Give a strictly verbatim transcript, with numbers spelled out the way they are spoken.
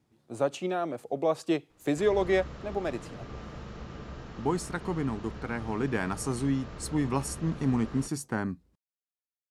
Začínáme v oblasti fyziologie nebo medicíny. Boj s rakovinou, do kterého lidé nasazují svůj vlastní imunitní systém.